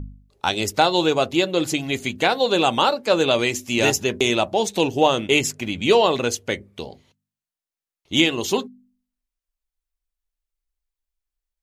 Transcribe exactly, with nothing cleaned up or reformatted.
han estado debatiendo el significado de la marca de la bestia desde que el apóstol Juan escribió al respecto. Y en los últimos